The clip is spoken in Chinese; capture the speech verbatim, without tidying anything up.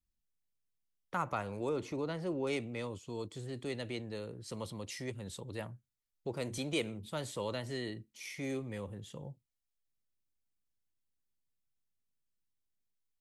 大阪我有去过，但是我也没有说就是对那边的什么什么区很熟这样。我可能景点算熟，但是区没有很熟。